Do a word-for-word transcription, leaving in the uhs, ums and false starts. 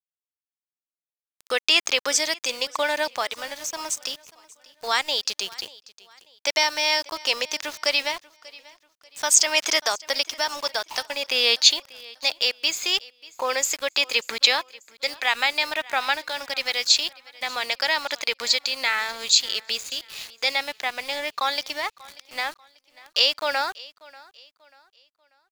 गोटे त्रिभुजर तीन कोणर परिमाणर समष्टि एक सौ अस्सी डिग्री तेबे आमे को केमिति प्रूफ करिवा फर्स्ट आमे एथिरे दत्त लिखिबा हमको दत्त कोणी दे जायछि ने एबीसी कोनोसी गोटे त्रिभुज देन प्रामाण्य हमर प्रमाण कोन करिवार अछि ना मने कर हमर त्रिभुजटी ना होछि एबीसी देन आमे प्रामाण्य रे कोन लिखिबा ना ए कोण